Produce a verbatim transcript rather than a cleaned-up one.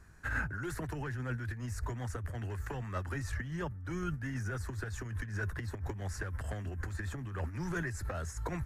Le centre régional de tennis commence à prendre forme à Bressuire. Deux des associations utilisatrices ont commencé à prendre possession de leur nouvel espace.